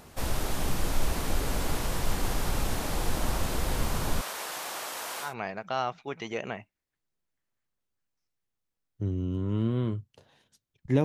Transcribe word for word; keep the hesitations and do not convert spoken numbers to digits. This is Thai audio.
มากหน่อยแล้วก็พูดจะเยอะหน่อยอืม